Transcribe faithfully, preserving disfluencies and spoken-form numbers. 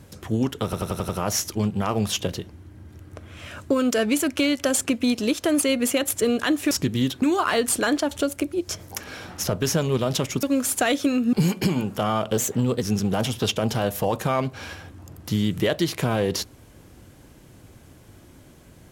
Brut-, Rast- und Nahrungsstätte. Und äh, wieso gilt das Gebiet Lichternsee bis jetzt in Anführungszeichen nur als Landschaftsschutzgebiet? Es war bisher nur Landschaftsschutzgebiet, da es nur in diesem Landschaftsbestandteil vorkam. Die Wertigkeit